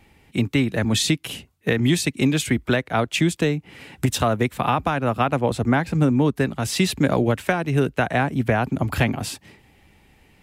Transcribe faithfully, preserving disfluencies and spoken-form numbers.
en del af musik, uh, Music Industry Blackout Tuesday. Vi træder væk fra arbejdet og retter vores opmærksomhed mod den racisme og uretfærdighed, der er i verden omkring os.